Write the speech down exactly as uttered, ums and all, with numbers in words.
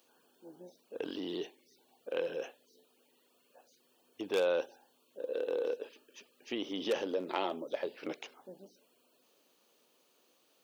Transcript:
اللي إذا فيه جهل عام ولا حاجة نكره.